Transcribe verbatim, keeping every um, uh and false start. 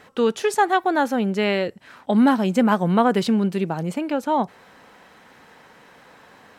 또 출산하고 나서 이제 엄마가 이제 막 엄마가 되신 분들이 많이 생겨서